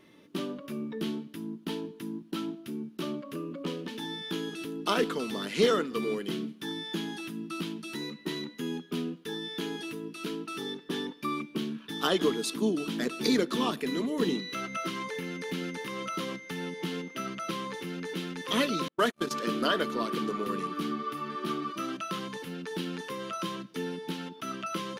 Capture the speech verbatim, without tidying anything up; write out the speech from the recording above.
I comb my hair in the morning. I go to school at eight o'clock in the morning. I eat breakfast at nine o'clock in the morning.